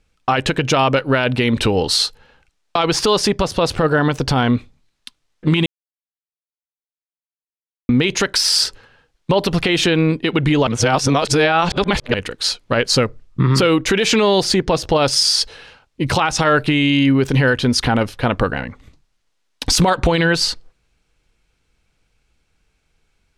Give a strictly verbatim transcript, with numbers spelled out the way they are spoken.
I took a job at Rad Game Tools. I was still a C plus plus programmer at the time, meaning matrix multiplication, it would be like matrix, right? So, mm-hmm. so traditional C plus plus class hierarchy with inheritance kind of kind of programming. Smart pointers.